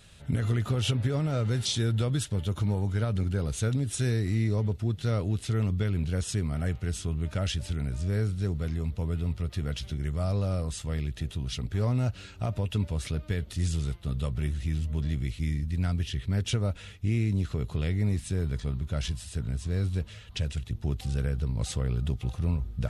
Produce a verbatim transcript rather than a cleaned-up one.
Nekoliko šampiona već dobismo tokom ovog radnog dela sedmice i oba puta u crveno-belim dresovima. Najpre su odbojkaši Crvene zvezde ubedljivom pobedom protiv večitog rivala osvojili titulu šampiona, a potom posle pet izuzetno dobrih, izbudljivih i dinamičnih mečeva i njihove koleginice, dakle odbojkašice Crvene zvezde, četvrti put za redom osvojile duplu krunu. Da.